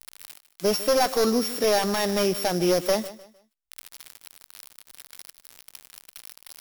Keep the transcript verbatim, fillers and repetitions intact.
Bestelako lustrea eman nahi izan diote?